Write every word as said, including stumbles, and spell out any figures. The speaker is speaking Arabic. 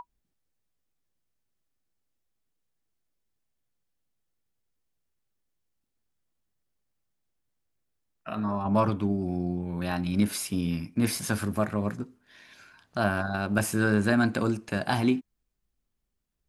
انا برضو يعني نفسي نفسي اسافر بره برضو. آه بس زي ما انت قلت اهلي